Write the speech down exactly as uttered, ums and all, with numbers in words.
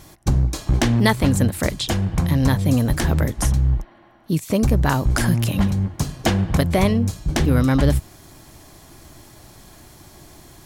Nothing's in the fridge, and nothing in the cupboards. You think about cooking, but then you remember the